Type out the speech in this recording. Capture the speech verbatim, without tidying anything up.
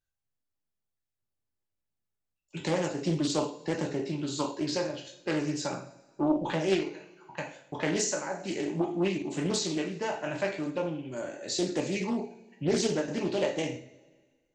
تلاتة وتلاتين بالظبط، تلاتة وتلاتين بالظبط، ايه سنه ثلاثين سنه، وكان ايه وكان, وكان لسه معدي. وفي الموسم الجديد ده انا فاكر قدام سيلتا فيجو نزل بديله طلع تاني.